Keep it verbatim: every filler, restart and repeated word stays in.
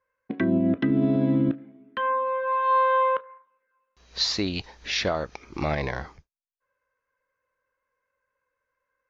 C sharp minor.